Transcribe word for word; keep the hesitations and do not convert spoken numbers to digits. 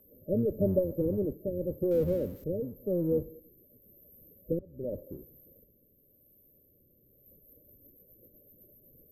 I'm going to come back and I'm going to stand up here ahead. Pray for us. God bless you.